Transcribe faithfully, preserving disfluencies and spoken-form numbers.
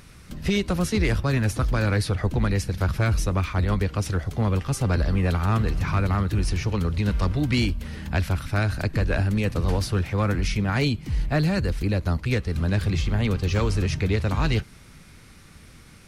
في تفاصيل أخبارنا، استقبل رئيس الحكومة ياسر فخفاخ صباح اليوم بقصر الحكومة بالقصبة الأمين العام للاتحاد العام التونسي للشغل نور الدين الطبوبي. الفخفاخ أكد أهمية تواصل الحوار الاجتماعي الهادف إلى تنقية المناخ الاجتماعي وتجاوز الإشكاليات العالقة